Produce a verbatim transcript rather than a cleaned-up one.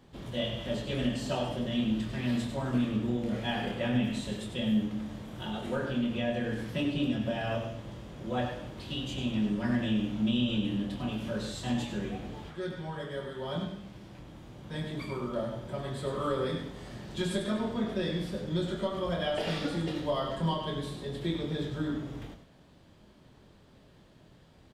that has given itself the name Transforming Gould Academics. It's been uh, working together, thinking about what teaching and learning mean in the twenty-first century. Good morning, everyone. Thank you for uh, coming so early. Just a couple quick things. Mister Cookville had asked me to uh, come up and, and speak with his group